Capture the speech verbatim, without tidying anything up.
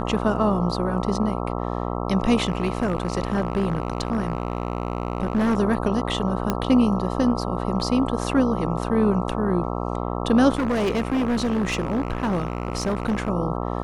of her arms around his neck, impatiently felt as it had been at the time. But now the recollection of her clinging defence of him seemed to thrill him through and through, to melt away every resolution, all power of self-control,